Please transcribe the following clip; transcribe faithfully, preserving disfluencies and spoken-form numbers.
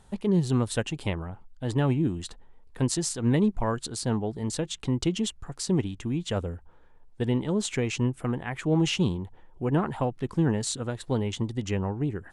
The mechanism of such a camera, as now used, consists of many parts assembled in such contiguous proximity to each other that an illustration from an actual machine would not help the clearness of explanation to the general reader.